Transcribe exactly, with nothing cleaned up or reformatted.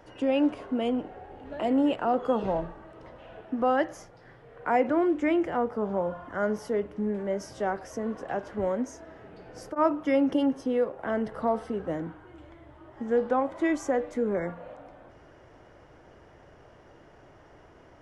drink man- any alcohol. But I don't drink alcohol, answered Miss Jackson at once. Stop drinking tea and coffee then, the doctor said to her.